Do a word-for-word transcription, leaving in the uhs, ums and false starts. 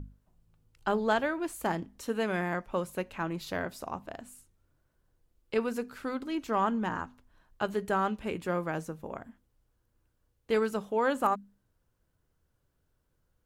A letter was sent to the Mariposa County Sheriff's Office. It was a crudely drawn map of the Don Pedro Reservoir. There was a horizontal